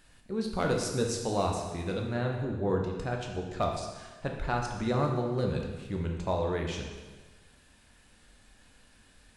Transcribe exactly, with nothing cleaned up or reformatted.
It was part of Smith's philosophy that a man who wore detachable cuffs had passed beyond the limit of human toleration.